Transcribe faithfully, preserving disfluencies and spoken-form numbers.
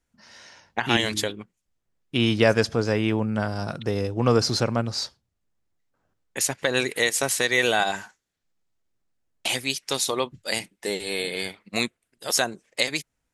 Ajá, Ion y, Shelby. y ya después de ahí una de uno de sus hermanos. Esa, pel- esa serie la he visto solo, este, muy, o sea, he visto